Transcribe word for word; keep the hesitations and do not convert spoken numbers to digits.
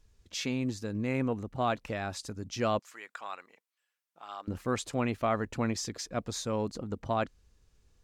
changed the name of the podcast to the Job Free Economy. Um, the first twenty-five or twenty-six episodes of the podcast